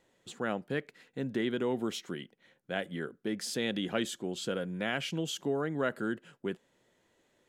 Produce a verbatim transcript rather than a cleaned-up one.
round pick in David Overstreet. That year, Big Sandy High School set a national scoring record with